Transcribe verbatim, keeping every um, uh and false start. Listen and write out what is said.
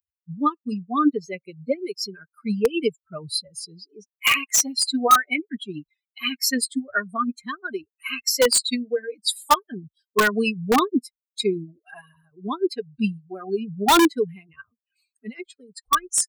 what we want as academics in our creative processes is access to our energy, access to our vitality, access to where it's fun, where we want to uh, want to be, where we want to hang out. And actually, it's quite